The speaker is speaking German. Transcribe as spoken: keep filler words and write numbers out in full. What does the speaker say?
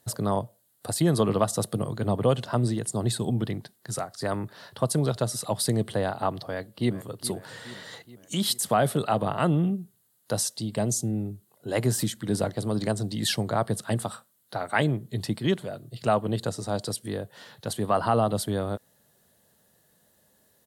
was genau passieren soll oder was das genau bedeutet, haben sie jetzt noch nicht so unbedingt gesagt. Sie haben trotzdem gesagt, dass es auch Singleplayer-Abenteuer geben wird. So. Ich zweifle aber an, dass die ganzen Legacy-Spiele, sag ich jetzt mal, die ganzen, die es schon gab, jetzt einfach da rein integriert werden. Ich glaube nicht, dass es heißt, dass wir, dass wir Valhalla, dass wir